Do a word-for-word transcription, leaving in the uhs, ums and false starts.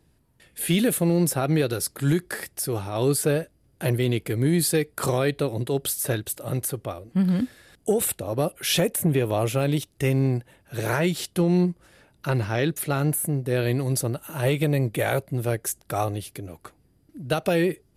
Viele von uns haben ja das Glück, zu Hause ein wenig Gemüse, Kräuter und Obst selbst anzubauen. Mhm. Oft aber schätzen wir wahrscheinlich den Reichtum an Heilpflanzen, der in unseren eigenen Gärten wächst, gar nicht genug. Dabei